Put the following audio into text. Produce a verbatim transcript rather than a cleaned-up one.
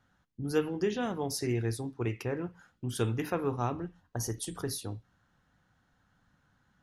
Nous avons déjà avancé les raisons pour lesquelles nous sommes défavorables à cette suppression.